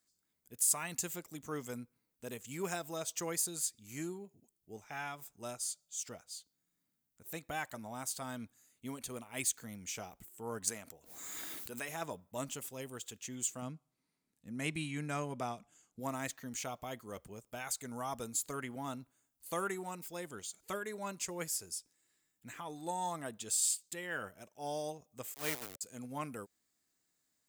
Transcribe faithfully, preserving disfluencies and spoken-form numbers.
It's scientifically proven that if you have less choices, you will have less stress. Think back on the last time you went to an ice cream shop, for example. Did they have a bunch of flavors to choose from? And maybe you know about one ice cream shop I grew up with, Baskin Robbins, thirty-one. thirty-one flavors, thirty-one choices. And how long I'd just stare at all the flavors and wonder,